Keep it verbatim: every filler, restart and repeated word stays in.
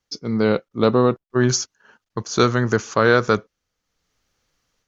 in their laboratories observing the fire that